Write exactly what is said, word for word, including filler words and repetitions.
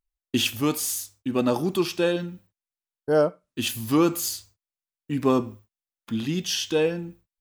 Ich würde es über Naruto stellen. Ja. Ich würde es über Bleach stellen.